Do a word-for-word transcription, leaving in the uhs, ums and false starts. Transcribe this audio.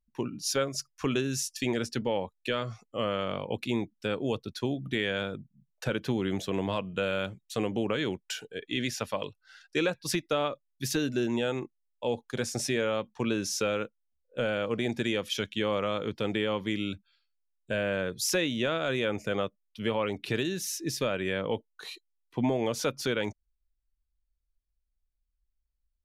pol- svensk polis tvingades tillbaka uh, och inte återtog det territorium som de hade, som de borde ha gjort i vissa fall. Det är lätt att sitta vid sidlinjen och recensera poliser, uh, och det är inte det jag försöker göra, utan det jag vill uh, säga är egentligen att vi har en kris i Sverige, och på många sätt så är det en